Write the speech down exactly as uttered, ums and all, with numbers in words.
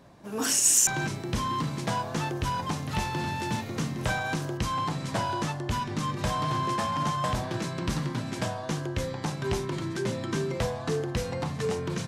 ます。